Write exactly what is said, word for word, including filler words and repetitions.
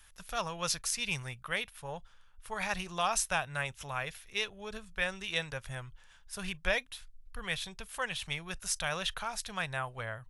The fellow was exceedingly grateful, for had he lost that ninth life, it would have been the end of him. So he begged permission to furnish me with the stylish costume I now wear.